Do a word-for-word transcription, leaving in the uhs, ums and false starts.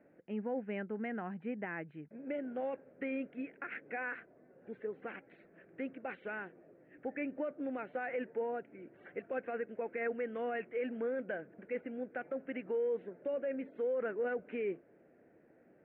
envolvendo o menor de idade. Menor tem que arcar com seus atos, tem que baixar. Porque enquanto não baixar, ele pode, ele pode fazer com qualquer um menor, ele, ele manda. Porque esse mundo está tão perigoso. Toda emissora é o quê?